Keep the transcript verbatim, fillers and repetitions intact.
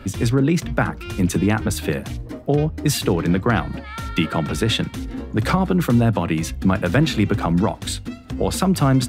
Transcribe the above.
is released back into the atmosphere or is stored in the ground. Decomposition. The carbon from their bodies might eventually become rocks, or sometimes